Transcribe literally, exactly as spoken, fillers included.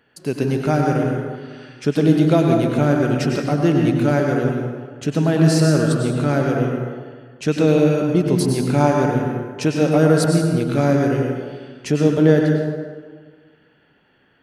Это не каверы. Что-то Леди Гага не каверы, что-то Адель не каверы, что-то Майли Сайрус не каверы, что-то Битлз не каверы, что-то Аэросмит не каверы, что-то, блядь,